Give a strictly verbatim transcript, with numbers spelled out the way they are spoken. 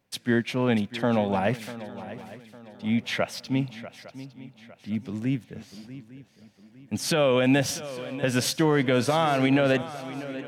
spiritual and eternal life? Do you trust me? Do you believe this? And so, and this, as the story goes on, we know that